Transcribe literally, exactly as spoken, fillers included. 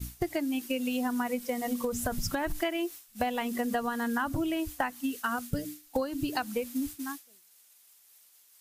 करने के लिए हमारे चैनल को सब्सक्राइब करें, बेल आइकन दबाना ना भूलें ताकि आप कोई भी अपडेट मिस ना करें।